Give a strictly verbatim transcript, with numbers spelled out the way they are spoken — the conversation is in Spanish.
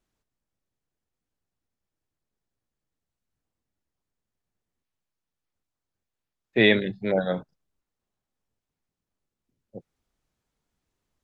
Sí, más o menos.